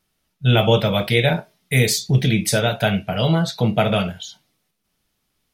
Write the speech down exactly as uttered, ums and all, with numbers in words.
La bota vaquera és utilitzada tant per homes com per dones.